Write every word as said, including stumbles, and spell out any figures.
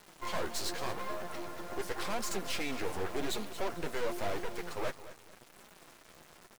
parts is common. With the constant changeover, it is important to verify that the correct